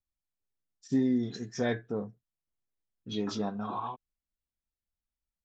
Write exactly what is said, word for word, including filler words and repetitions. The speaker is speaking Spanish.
Sí, exacto. Y yo decía, no.